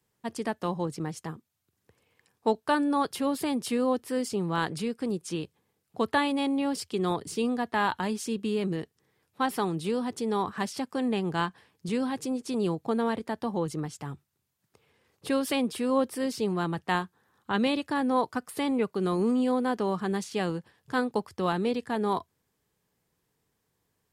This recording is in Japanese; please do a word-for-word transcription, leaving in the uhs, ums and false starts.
はちだと報じました。北韓の朝鮮中央通信はじゅうくにち、固体燃料式の新型 アイシービーエム ファソンじゅうはちの発射訓練がじゅうはちにちに行われたと報じました。朝鮮中央通信はまた、アメリカの核戦力の運用などを話し合う韓国とアメリカの